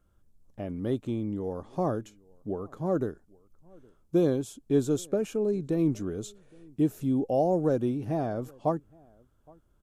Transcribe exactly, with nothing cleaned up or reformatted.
and making your heart work harder. This is especially dangerous if you already have heart